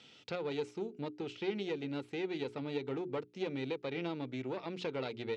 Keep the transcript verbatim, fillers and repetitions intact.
ವಯಸ್ಸು ಮತ್ತು ಶ್ರೇಣಿಯಲ್ಲಿನ ಸೇವೆಯ ಸಮಯಗಳು ಬಡ್ತಿಯ ಮೇಲೆ ಪರಿಣಾಮ ಬೀರುವ ಅಂಶಗಳಾಗಿವೆ.